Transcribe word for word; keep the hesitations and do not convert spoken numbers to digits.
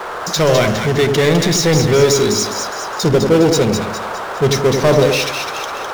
time he began to send verses to the bulletin which were published